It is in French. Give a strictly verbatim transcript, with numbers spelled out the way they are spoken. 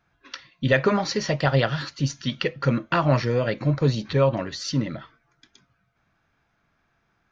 Il a commencé sa carrière artistique comme arrangeur et compositeur dans le cinéma.